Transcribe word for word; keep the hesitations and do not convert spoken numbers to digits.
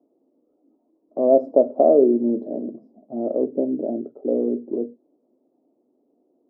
Rastafari meetings are opened and closed with